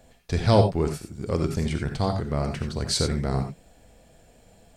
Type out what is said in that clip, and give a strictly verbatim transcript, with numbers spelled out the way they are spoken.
to help with other things you're going to talk about in terms of like setting bound